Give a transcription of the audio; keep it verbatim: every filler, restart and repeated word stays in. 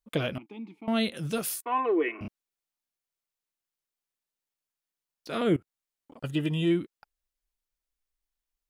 Calculate and identify the following. So, I've given you